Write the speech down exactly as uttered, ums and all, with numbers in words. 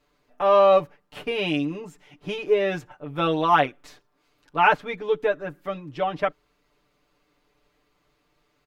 of kings. He is the light. Last week we looked at the, from John chapter